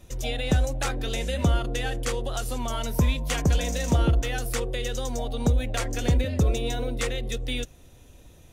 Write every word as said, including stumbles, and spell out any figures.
ਚਿਹਰਿਆਂ ਨੂੰ ਢੱਕ ਲੈਂਦੇ ਮਾਰਦੇ ਆ ਚੋਬ ਅਸਮਾਨ ਸਰੀ ਚੱਕ ਲੈਂਦੇ ਮਾਰਦੇ ਆ ਸੋਟੇ ਜਦੋਂ ਮੌਤ ਨੂੰ ਵੀ ਡੱਕ ਲੈਂਦੇ ਦੁਨੀਆ ਨੂੰ ਜਿਹੜੇ ਜੁੱਤੀ